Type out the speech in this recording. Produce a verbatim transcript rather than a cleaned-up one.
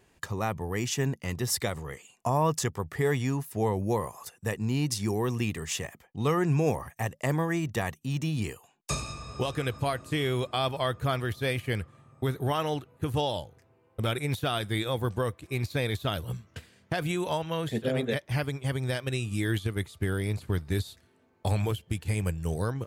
collaboration, and discovery, all to prepare you for a world that needs your leadership. Learn more at emory dot e d u. Welcome to part two of our conversation with Ronald Kval about inside the Overbrook Insane Asylum. Have you almost, I mean, having having that many years of experience where this almost became a norm